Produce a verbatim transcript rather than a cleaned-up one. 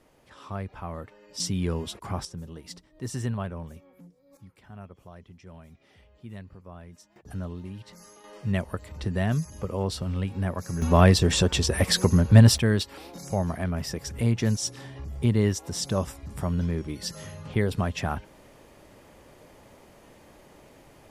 high-powered C E Os across the Middle East. This is invite only. You cannot apply to join. He then provides an elite network to them, but also an elite network of advisors such as ex-government ministers, former M I six agents. It is the stuff from the movies. Here's my chat